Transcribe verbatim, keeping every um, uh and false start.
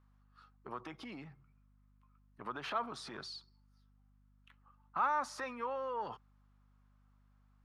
Eu vou ter que ir. Eu vou deixar vocês. Ah, Senhor!